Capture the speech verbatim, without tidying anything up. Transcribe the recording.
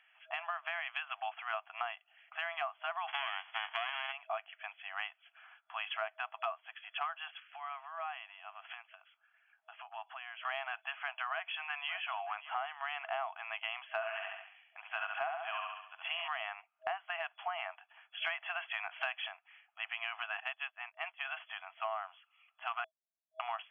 and were very visible throughout the night, clearing out several floors and violating occupancy rates. Police racked up about sixty charges for a variety of offenses. The football players ran a different direction than usual when time ran out in the game Saturday. Instead of half field, the team ran, as they had planned, straight to the student section, leaping over the hedges and into the students' arms. Till back more